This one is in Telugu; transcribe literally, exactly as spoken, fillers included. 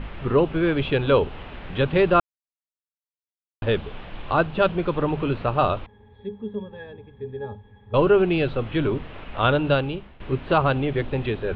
రోప్వే విషయంలో జథేదార్ సాహెబ్ ఆధ్యాత్మిక ప్రముఖులు సహా సిక్కు సముదాయానికి చెందిన గౌరవనీయ సభ్యులు ఆనందాన్ని, ఉత్సాహాన్ని వ్యక్తం చేశారు.